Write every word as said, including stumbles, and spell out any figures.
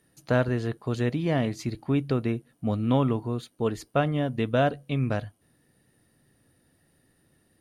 Más tarde recorrería el circuito de monólogos por España de bar en bar.